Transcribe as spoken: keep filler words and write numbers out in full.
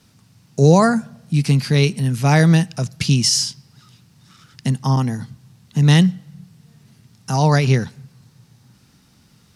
or you can create an environment of peace and honor. Amen? All right here.